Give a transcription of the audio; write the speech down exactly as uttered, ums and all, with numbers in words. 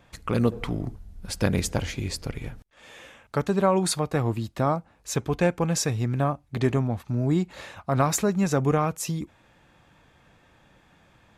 klenotů z té nejstarší historie. Katedrálou svatého Víta se poté ponese hymna Kde domov můj a následně zaborácí